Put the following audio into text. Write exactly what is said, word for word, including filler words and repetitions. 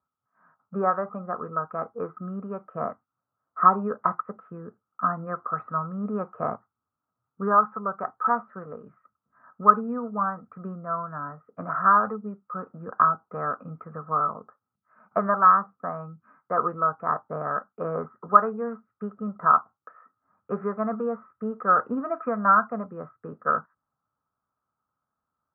The other thing that we look at is media kit. How do you execute on your personal media kit? We also look at press release. What do you want to be known as, and how do we put you out there into the world? And the last thing that we look at there is, what are your speaking topics? If you're going to be a speaker, even if you're not going to be a speaker,